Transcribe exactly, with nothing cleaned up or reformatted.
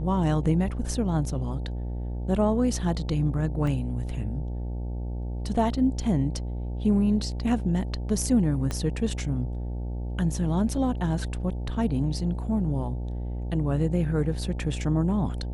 while they met with Sir Launcelot, that always had Dame Bragwaine with him. To that intent he weened to have met the sooner with Sir Tristram, and Sir Launcelot asked what tidings in Cornwall, and whether they heard of Sir Tristram or not.